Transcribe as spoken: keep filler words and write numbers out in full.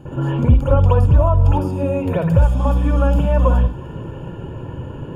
Миг пропадет музей, когда смотрю на небо.